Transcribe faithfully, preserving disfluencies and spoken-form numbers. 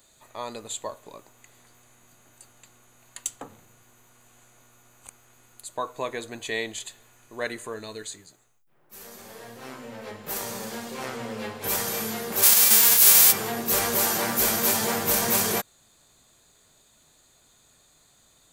onto the spark plug. Spark plug has been changed, ready for another season.